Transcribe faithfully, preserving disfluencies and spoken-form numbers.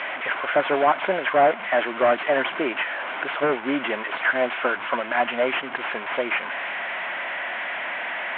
If Professor Watson is right as regards inner speech, this whole region is transferred from imagination to sensation.